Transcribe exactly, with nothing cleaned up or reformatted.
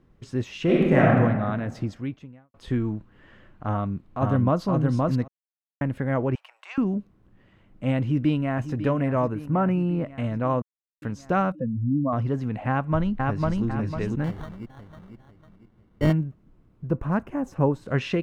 there's this shakedown going on as he's reaching out to um, other um, Muslims, other Muslims, trying to figure out what he can do, and he's being asked he's to being donate asked all this money and all different stuff, and meanwhile he doesn't even have money, have money, he's losing his business. And the podcast hosts are shaking